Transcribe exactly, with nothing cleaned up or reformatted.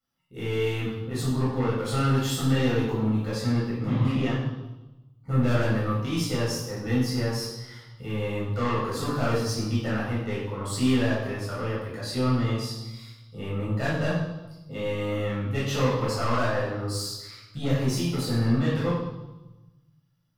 Eh, es un grupo de personas, de hecho es un medio de comunicación de tecnología, donde hablan de noticias, tendencias, eh, todo lo que surja. A veces invitan a gente conocida que desarrolla aplicaciones. Eh, me encanta. Eh, de hecho, pues ahora en los viajecitos en el metro